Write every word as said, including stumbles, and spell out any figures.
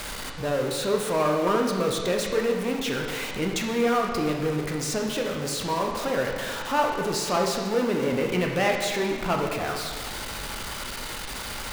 Though, so far, one's most desperate adventure into reality had been the consumption of a small claret, hot with a slice of lemon in it, in a backstreet public house.